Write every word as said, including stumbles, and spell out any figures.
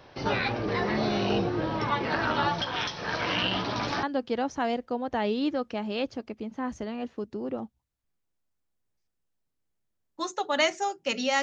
Ando, quiero saber cómo te ha ido, qué has hecho, qué piensas hacer en el futuro. Justo por eso quería